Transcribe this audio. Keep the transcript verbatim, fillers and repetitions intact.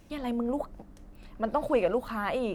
นี่อะไรมึงลูกมันต้องคุยกับลูกค้าอีก